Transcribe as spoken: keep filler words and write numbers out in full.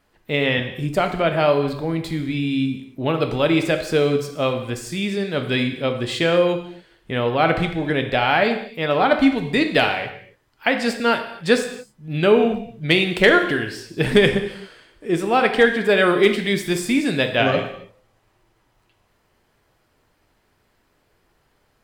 And he talked about how it was going to be one of the bloodiest episodes of the season, of the of the show. You know, a lot of people were going to die, and a lot of people did die. I just not, just no main characters. There's a lot of characters that were introduced this season that died. Hello?